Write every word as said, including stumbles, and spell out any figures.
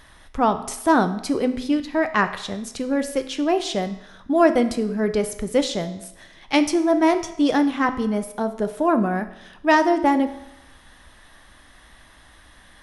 prompt some to impute her actions to her situation more than to her dispositions, and to lament the unhappiness of the former rather than